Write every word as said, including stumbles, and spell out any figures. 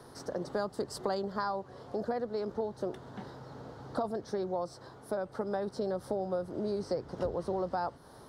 and to be able to explain how incredibly important Coventry was for promoting a form of music that was all about